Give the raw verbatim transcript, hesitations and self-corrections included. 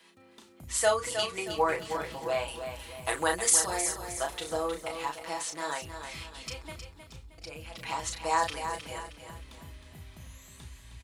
So the evening wore itself away, and when the squire was left alone at half past nine, he didn't know the day had passed badly with him.